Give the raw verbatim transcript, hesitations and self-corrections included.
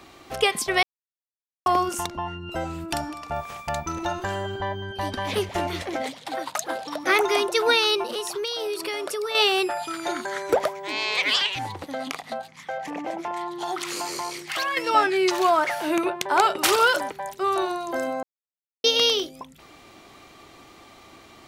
Against the walls. I'm going to win. It's me who's going to win. I'm the one who won. Who? Uh, uh, uh.